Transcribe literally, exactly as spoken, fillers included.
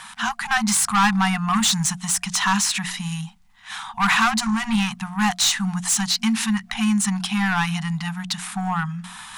How can I describe my emotions at this catastrophe, or how delineate the wretch whom with such infinite pains and care I had endeavored to form?